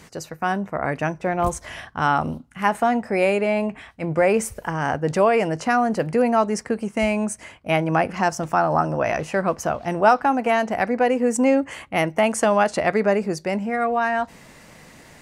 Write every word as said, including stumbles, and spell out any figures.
just for fun, for our junk journals. Um, have fun creating, embrace uh, the joy and the challenge of doing all these kooky things, and you might have some fun along the way. I sure hope so. And welcome again to everybody who's new, and thanks so much to everybody who's been here a while.